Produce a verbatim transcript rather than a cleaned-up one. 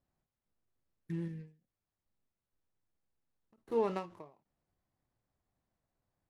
うん。あとはなんか